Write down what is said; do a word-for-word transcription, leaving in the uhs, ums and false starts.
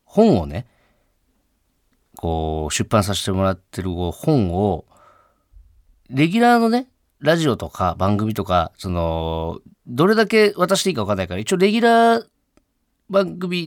本をねこう出版させてもらってる本をレギュラーのねラジオとか番組とかそのどれだけ渡していいか分かんないから一応レギュラー番組